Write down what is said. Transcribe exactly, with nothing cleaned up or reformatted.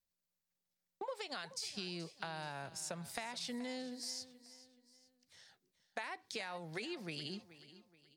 Moving on to uh, some fashion news. Bad gal Riri